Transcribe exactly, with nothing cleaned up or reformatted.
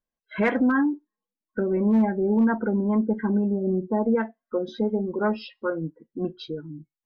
Hermann provenía de una prominente familia unitaria con sede en Grosse Pointe, Míchigan.